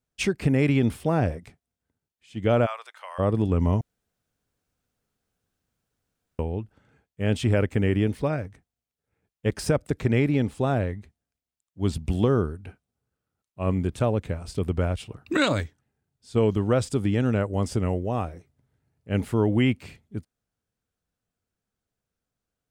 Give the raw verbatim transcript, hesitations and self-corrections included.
It's your Canadian flag. She got out of the car, out of the limo, and she had a Canadian flag. Except the Canadian flag was blurred on the telecast of The Bachelor. Really? So the rest of the internet wants to know why. And for a week, it